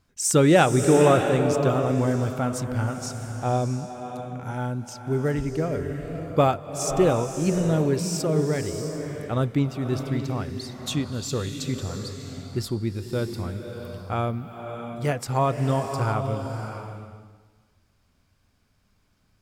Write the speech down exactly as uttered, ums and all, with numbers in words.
So yeah, we got all our things done. I'm wearing my fancy pants, um, and we're ready to go. But still, even though we're so ready, and I've been through this three times, two, no, sorry, two times. This will be the third time. Um, yeah, it's hard not to have a